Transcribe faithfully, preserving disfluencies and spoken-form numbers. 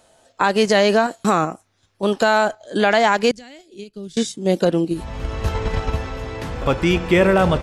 आगे जाएगा, हाँ उनका लड़ाई आगे जाए ये कोशिश मैं करूंगी। पति केरला